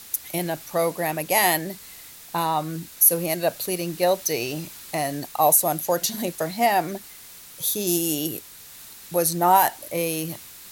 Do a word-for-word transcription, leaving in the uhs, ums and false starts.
in a program again. Um, so he ended up pleading guilty. And also, unfortunately for him, he was not a